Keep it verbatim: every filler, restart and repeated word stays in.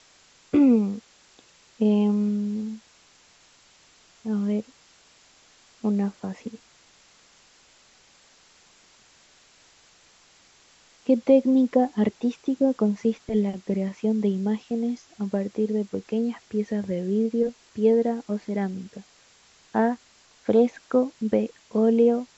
Em, a ver, una fácil. ¿Qué técnica artística consiste en la creación de imágenes a partir de pequeñas piezas de vidrio, piedra o cerámica? A. Fresco. B. Óleo.